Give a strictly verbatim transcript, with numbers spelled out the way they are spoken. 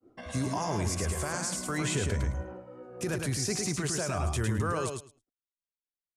you always get fast, free shipping. Get up to sixty percent off during Burrow's